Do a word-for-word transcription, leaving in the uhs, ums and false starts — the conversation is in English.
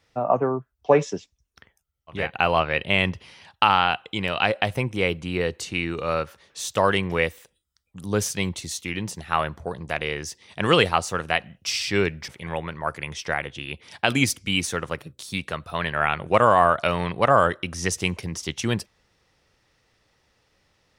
uh, other places. Okay. Yeah, I love it. And, uh, you know, I, I think the idea too of starting with listening to students and how important that is, and really how sort of that should enrollment marketing strategy at least be sort of like a key component around what are our own, what are our existing constituents.